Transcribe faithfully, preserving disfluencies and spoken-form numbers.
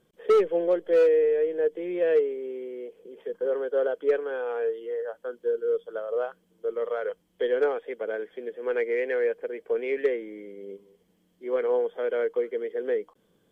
Sí, fue un golpe ahí en la tibia y, y se te duerme toda la pierna y es bastante doloroso, la verdad, dolor raro. Pero no, sí, para el fin de semana que viene voy a estar disponible y, y bueno, vamos a ver a ver qué me dice el médico.